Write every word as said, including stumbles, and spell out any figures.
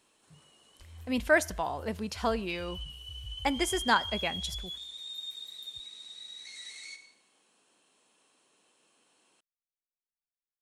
I mean, first of all, if we tell you, and this is not, again, just